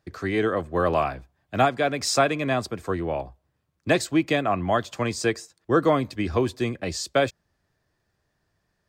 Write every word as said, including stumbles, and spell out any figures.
the creator of We're Alive, and I've got an exciting announcement for you all. Next weekend on March twenty-sixth, we're going to be hosting a special